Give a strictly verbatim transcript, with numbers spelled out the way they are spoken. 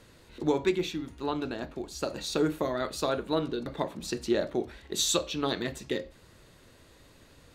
Well, a big issue with the London airports is that they're so far outside of London, apart from City Airport. It's such a nightmare to get